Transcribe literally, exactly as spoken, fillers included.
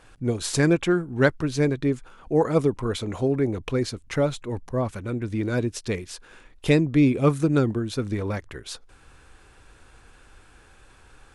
No senator, representative, or other person holding a place of trust or profit under the United States can be of the numbers of the electors.